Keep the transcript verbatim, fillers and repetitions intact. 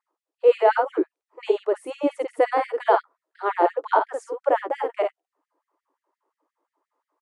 ஏ ராகுல், நீ இப்ப சீனியர் சிட்டிசனா இருக்கலாம், ஆனாலும் பார்க்க சூப்பரா தான் இருக்க.